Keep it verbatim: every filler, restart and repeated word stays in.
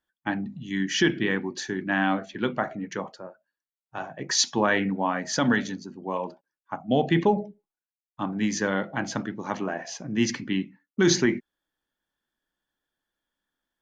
And you should be able to now, if you look back in your jotter, uh, explain why some regions of the world have more people, um, these are, and some people have less. And these can be loosely